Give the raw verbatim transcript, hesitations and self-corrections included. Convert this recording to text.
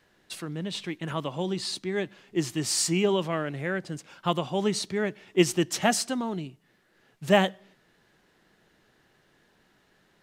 for ministry, and how the Holy Spirit is the seal of our inheritance, how the Holy Spirit is the testimony that